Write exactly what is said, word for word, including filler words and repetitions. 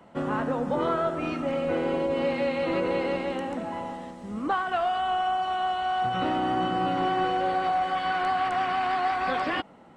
I don't wanna be there, my Lord.